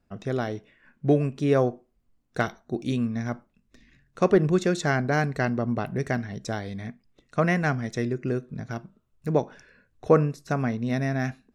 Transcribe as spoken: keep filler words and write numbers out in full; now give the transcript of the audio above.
วิทยาลัยบุงเกียวกะกุอิงนะครับเขาเป็นผู้เชี่ยวชาญด้านการบำบัดด้วยการหายใจนะเขาแนะนำหายใจลึกๆนะครับเขาบอกคนสมัยนี้เนี่ยนะ